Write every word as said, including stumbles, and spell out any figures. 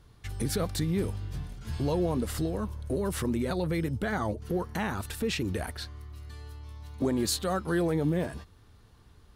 It's up to you. Low on the floor or from the elevated bow or aft fishing decks. When you start reeling them in,